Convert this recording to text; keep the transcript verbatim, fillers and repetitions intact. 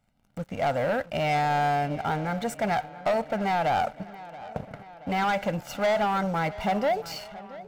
with the other, and, and I'm just going to open that up. Now I can thread on my pendant,